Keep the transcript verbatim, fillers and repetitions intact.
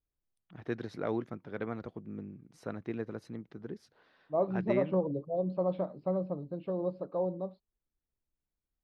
هتدرس الاول، فانت غالبا هتاخد من سنتين لثلاث سنين بتدرس. أنا قصدي سنة بعدين شغل، فاهم؟ سنة ش... سنة سنتين شغل بس أكون نفسي.